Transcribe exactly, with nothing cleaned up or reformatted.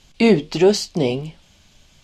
Utrustning.